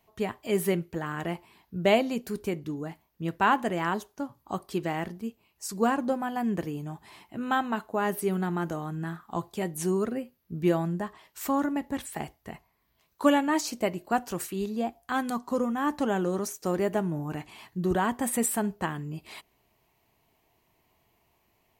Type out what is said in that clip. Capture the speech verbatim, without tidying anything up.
coppia esemplare, belli tutti e due. Mio padre alto, occhi verdi, sguardo malandrino, mamma quasi una Madonna, occhi azzurri, bionda, forme perfette. Con la nascita di quattro figlie hanno coronato la loro storia d'amore, durata sessant'anni,